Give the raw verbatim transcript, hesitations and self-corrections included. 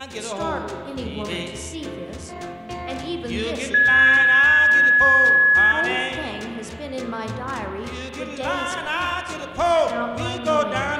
Startle any woman to see this, and even you this get mine, I'll get a cold, honey. The whole thing has been in my diary for days. I'll get a cold. We go down.